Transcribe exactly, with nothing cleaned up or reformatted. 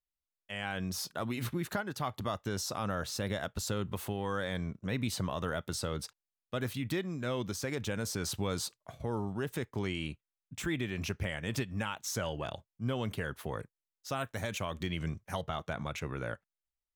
And uh, we've we've kind of talked about this on our Sega episode before, and maybe some other episodes. But if you didn't know, the Sega Genesis was horrifically treated in Japan. It did not sell well. No one cared for it. Sonic the Hedgehog didn't even help out that much over there.